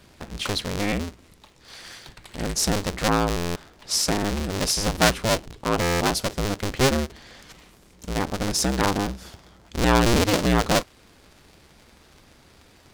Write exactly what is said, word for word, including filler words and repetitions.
choose rename, and send the drum send, and this is a virtual audio bus within the computer that we're going to send out of. Now immediately I'll go